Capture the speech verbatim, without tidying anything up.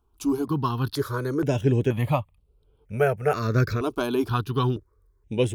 چوہے کو باورچی خانے میں داخل ہوتے دیکھا۔ میں اپنا آدھا کھانا پہلے ہی کھا چکا ہوں۔ بس